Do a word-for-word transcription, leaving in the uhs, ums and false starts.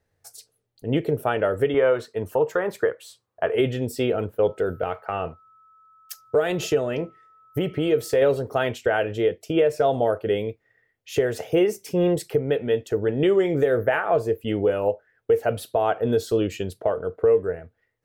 And you can find our videos in full transcripts at agency unfiltered dot com. Brian Schilling, V P of Sales and Client Strategy at T S L Marketing, shares his team's commitment to renewing their vows, if you will, with HubSpot and the Solutions Partner Program.